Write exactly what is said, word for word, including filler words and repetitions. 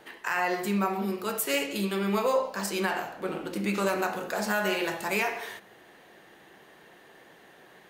Al gym vamos en coche y no me muevo casi nada. Bueno, lo típico de andar por casa, de las tareas.